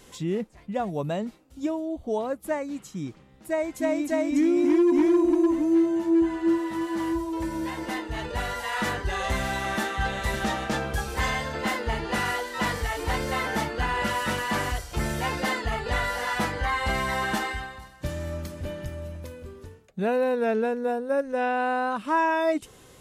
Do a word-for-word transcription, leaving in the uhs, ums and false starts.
十，让我们悠活在一起，在一起，在一起。啦啦啦啦啦啦啦，嗨！